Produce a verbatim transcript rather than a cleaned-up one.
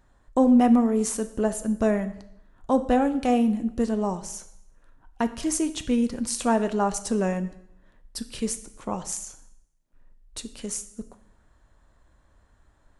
O memories that bless and burn, O barren gain and bitter loss, I kiss each bead and strive at last to learn to kiss the cross, to kiss the cross.